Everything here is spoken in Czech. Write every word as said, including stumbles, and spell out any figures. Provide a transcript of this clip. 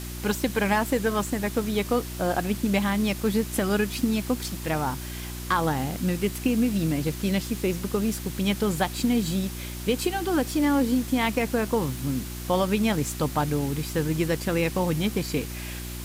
prostě pro nás je to vlastně takový jako uh, adventní běhání, jakože celoroční jako příprava. Ale my vždycky my víme, že v té naší facebookové skupině to začne žít. Většinou to začínalo žít nějak jako, jako v polovině listopadu, když se lidi začali jako hodně těšit.